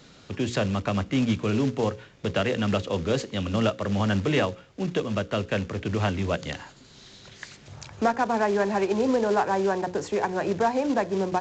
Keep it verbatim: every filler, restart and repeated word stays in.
Keputusan Mahkamah Tinggi Kuala Lumpur bertarikh enam belas Ogos yang menolak permohonan beliau untuk membatalkan pertuduhan liwatnya. Mahkamah Rayuan hari ini menolak rayuan Datuk Seri Anwar Ibrahim bagi membatalkan